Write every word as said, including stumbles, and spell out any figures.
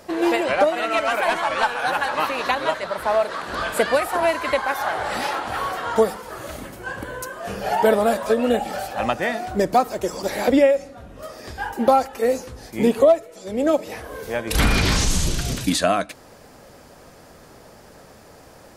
Pero, pero, ¿qué pasa? Relaja, sí, cálmate, por favor. ¿Se puede saber qué te pasa? Pues... Perdona, estoy muy nervioso. Cálmate. Me pasa que Jorge Javier Vázquez ¿Sí? dijo esto de mi novia. ¿Qué ha dicho? Isaac.